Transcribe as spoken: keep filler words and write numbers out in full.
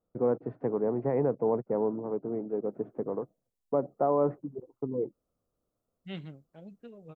করার চেষ্টা করি। আমি জানি না তোমার কেমন ভাবে তুমি এনজয় করার চেষ্টা করো, বাট তাও আর কি আসলে। হুম হুম, আমি তো